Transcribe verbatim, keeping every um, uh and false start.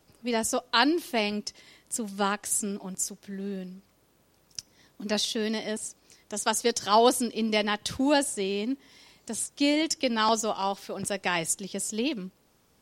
wie das so anfängt zu wachsen und zu blühen. Und das Schöne ist, das, was wir draußen in der Natur sehen, das gilt genauso auch für unser geistliches Leben.